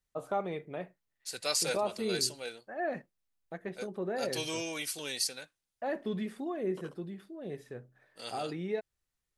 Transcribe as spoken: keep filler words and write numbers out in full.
basicamente, né? Você tá certo, Então, Matheus, é isso assim, mesmo. é, a questão toda É é essa. tudo influência, né? É tudo influência, tudo influência. Aham. Ali.